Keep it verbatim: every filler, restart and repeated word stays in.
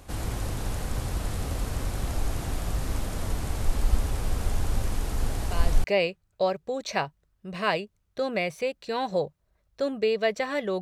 पास गए और पूछा, भाई, तुम ऐसे क्यों हो? तुम बेवजह लोगों